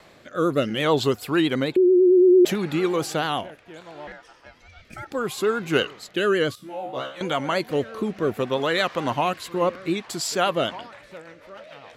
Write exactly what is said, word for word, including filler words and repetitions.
Irvin nails a three to make two De La Salle. Cooper surges. Darius Nova into Michael Cooper for the layup, and the Hawks go up eight to seven.